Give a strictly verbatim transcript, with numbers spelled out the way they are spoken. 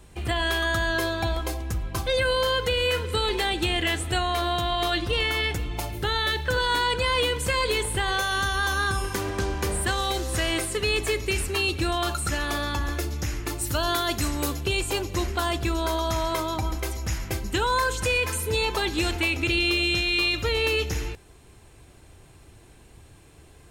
Там любим вольное раздолье, поклоняемся лесам. Солнце светит и смеется, свою песенку поет. Дождик с неба льет игривый.